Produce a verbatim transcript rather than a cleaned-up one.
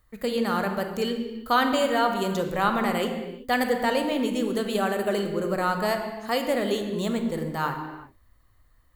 வாழ்க்கையின் ஆரம்பத்தில், காண்டே ராவ் என்ற பிராமணரை தனது தலைமை நிதி உதவியாளர்களில் ஒருவராக ஹைதர் அலி நியமித்திருந்தார்.